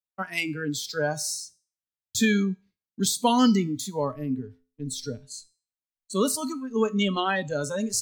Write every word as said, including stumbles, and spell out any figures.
our anger and stress to responding to our anger and stress. So let's look at what Nehemiah does. I think it's